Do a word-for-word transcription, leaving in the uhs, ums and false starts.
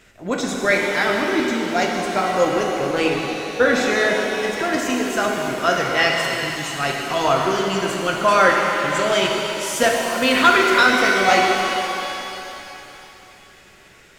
which is great. I really do like this combo with Gallade. For sure, it's going to see itself in the other decks. If you're just like, oh, I really need this one card. There's only seven. I mean, how many times have you like,